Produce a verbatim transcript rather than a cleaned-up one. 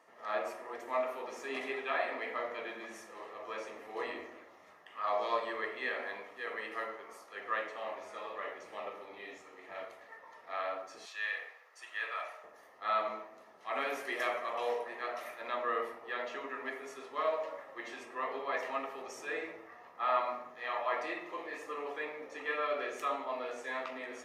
Uh, it's, it's wonderful to see you here today, and we hope that it is a blessing for you uh, while you are here. And yeah, we hope it's a great time to celebrate this wonderful news that we have uh, to share together. Um, I notice we have a whole a number of young children with us as well, which is always wonderful to see. Um, now, I did put this little thing together. There's some on the sound near the